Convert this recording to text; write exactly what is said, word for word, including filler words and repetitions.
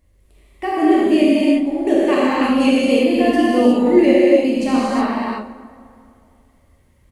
Các huấn luyện viên cũng được tạo điều kiện để nâng cao trình độ huấn luyện, tuyển chọn đào tạo.